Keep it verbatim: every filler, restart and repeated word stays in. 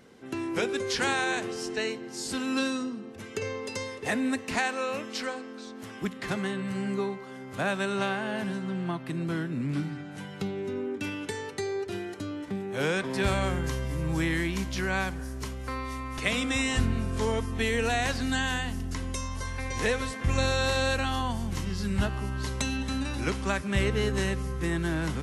For the tri-state saloon, and the cattle trucks would come and go by the light of the mockingbird moon. A dark and weary driver came in for a beer last night. There was blood on his knuckles, looked like maybe there'd been a